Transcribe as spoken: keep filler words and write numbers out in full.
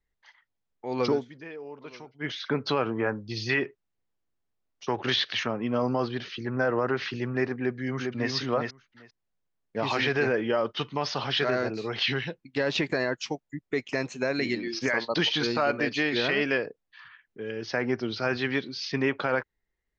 Çok Olabilir. bir de orada çok Olabilir. büyük sıkıntı var. Yani dizi çok riskli şu an. İnanılmaz bir filmler var ve filmleri bile büyümüş bir nesil var. Ya haşet Kesinlikle. eder. Ya tutmazsa haşet Yani ederler o gibi. gerçekten yani çok büyük beklentilerle geliyor Yani insanlar Tuşçu buraya izlemeye sadece çıkıyor. şeyle e, sen getiriyorsun. Sadece bir Snape